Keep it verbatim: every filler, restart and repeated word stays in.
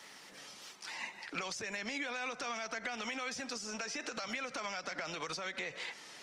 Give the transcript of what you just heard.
Los enemigos de Israel lo estaban atacando. En mil novecientos sesenta y siete también lo estaban atacando, pero ¿sabe qué?